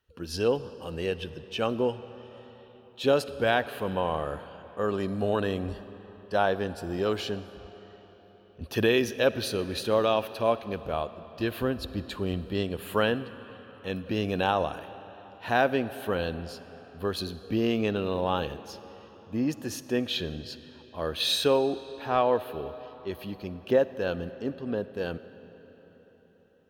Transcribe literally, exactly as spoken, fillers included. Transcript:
Brazil, on the edge of the jungle. Just back from our early morning dive into the ocean. In today's episode, we start off talking about the difference between being a friend and being an ally. Having friends versus being in an alliance. These distinctions are so powerful if you can get them and implement them